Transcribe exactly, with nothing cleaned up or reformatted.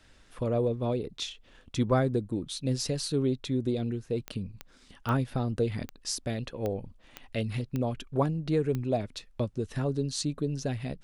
For our voyage, to buy the goods necessary to the undertaking, I found they had spent all, and had not one dirham left of the thousand sequins I had